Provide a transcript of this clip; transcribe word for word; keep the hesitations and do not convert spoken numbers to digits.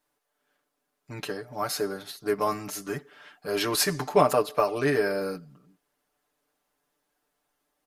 OK, ouais, c'est c'est des bonnes idées. Euh, j'ai aussi beaucoup entendu parler. euh,